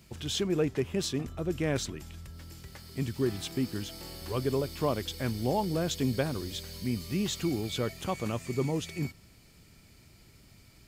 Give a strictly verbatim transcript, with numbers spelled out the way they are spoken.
to simulate the hissing of a gas leak. Integrated speakers, rugged electronics, and long-lasting batteries mean these tools are tough enough for the most